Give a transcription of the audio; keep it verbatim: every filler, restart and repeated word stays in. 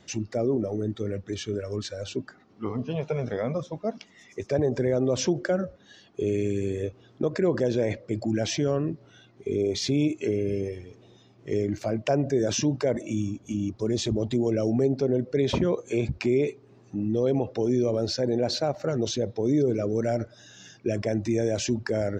resultado un aumento en el precio de la bolsa de azúcar. ¿Los banqueños están entregando azúcar? Están entregando azúcar. Eh, no creo que haya especulación. Eh, sí, eh, el faltante de azúcar y, y por ese motivo el aumento en el precio es que no hemos podido avanzar en la zafra, no se ha podido elaborar la cantidad de azúcar